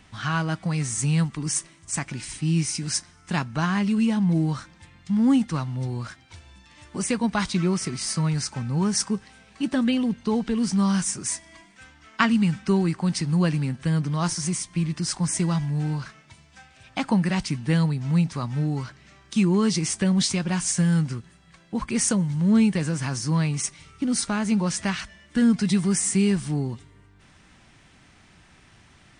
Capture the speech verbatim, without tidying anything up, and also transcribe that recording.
Honrá-la com exemplos, sacrifícios, trabalho e amor, muito amor. Você compartilhou seus sonhos conosco e também lutou pelos nossos. Alimentou e continua alimentando nossos espíritos com seu amor. É com gratidão e muito amor que hoje estamos te abraçando, porque são muitas as razões que nos fazem gostar tanto de você, vô.